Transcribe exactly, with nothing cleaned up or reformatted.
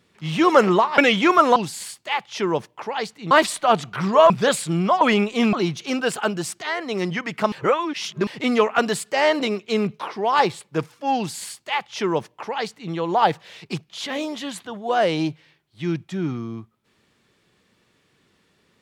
human life, when a human life stature of Christ in life starts growing, this knowing in knowledge, in this understanding, and you become in your understanding in Christ, the full stature of Christ in your life, it changes the way you do